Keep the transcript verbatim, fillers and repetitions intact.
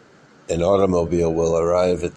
An automobile will arrive at